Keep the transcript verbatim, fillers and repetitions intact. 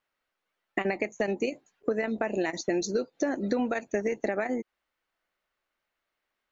En aquest sentit, podem parlar sens dubte d'un vertader treball.